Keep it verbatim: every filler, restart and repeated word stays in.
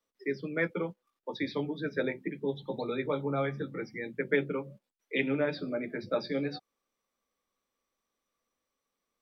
si es un metro o si son buses eléctricos, como lo dijo alguna vez el presidente Petro en una de sus manifestaciones.